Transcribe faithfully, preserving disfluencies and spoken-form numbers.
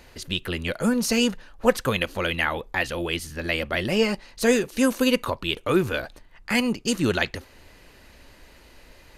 this vehicle in your own save, what's going to follow now, as always, is the layer by layer, so feel free to copy it over. And if you would like to